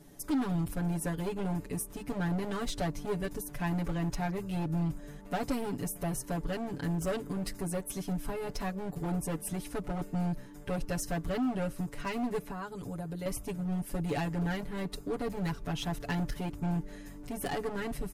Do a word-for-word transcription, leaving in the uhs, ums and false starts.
Ausgenommen von dieser Regelung ist die Gemeinde Neustadt. Hier wird es keine Brenntage geben. Weiterhin ist das Verbrennen an Sonn- und gesetzlichen Feiertagen grundsätzlich verboten. Durch das Verbrennen dürfen keine Gefahren oder Belästigungen für die Allgemeinheit oder die Nachbarschaft eintreten. Diese allgemein für